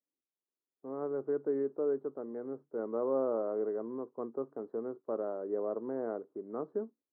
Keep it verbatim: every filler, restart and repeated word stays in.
Órale, fíjate, yo ahorita de hecho también este, andaba agregando unas cuantas canciones para llevarme al gimnasio.